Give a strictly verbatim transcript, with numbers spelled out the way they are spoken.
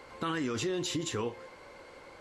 当然，有些人祈求